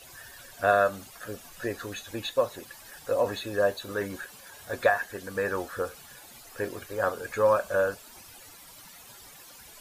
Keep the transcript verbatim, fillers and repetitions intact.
um, for vehicles to be spotted. But obviously they had to leave a gap in the middle for people to be able to drive, uh,